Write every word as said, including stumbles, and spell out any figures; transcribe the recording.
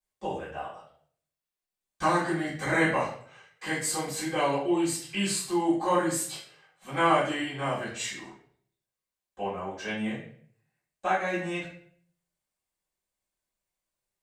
povedal. Tak mi treba, keď som si dal ujsť istú korisť v nádeji na väčšiu. Ponaučenie? Tak aj nie.